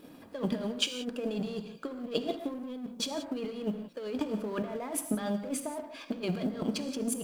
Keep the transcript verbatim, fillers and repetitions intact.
Tổng thống John Kennedy cùng đệ nhất phu nhân Jacqueline tới thành phố Dallas, bang Texas để vận động cho chiến dịch